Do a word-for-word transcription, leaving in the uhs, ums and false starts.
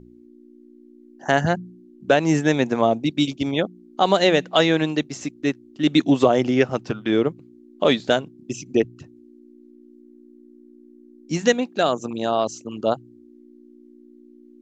Hı hı. Ben izlemedim abi. Bir bilgim yok. Ama evet, ay önünde bisikletli bir uzaylıyı hatırlıyorum. O yüzden bisiklet. İzlemek lazım ya aslında.